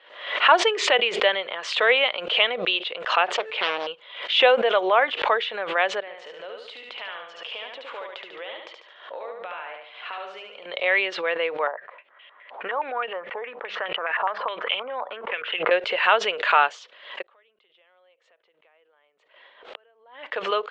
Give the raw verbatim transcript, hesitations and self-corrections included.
Housing studies done in Astoria and Cannon Beach in Clatsop County show that a large portion of residents in those two towns can't afford to rent or buy housing in the areas where they work. No more than thirty percent of a household's annual income should go to housing costs, according to generally accepted guidelines, but a lack of local